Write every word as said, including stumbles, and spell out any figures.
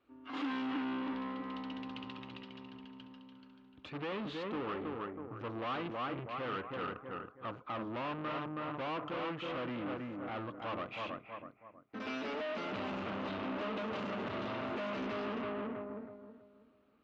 Today's story, the life and character of Allama Baqir Sharif Al-Qurashi.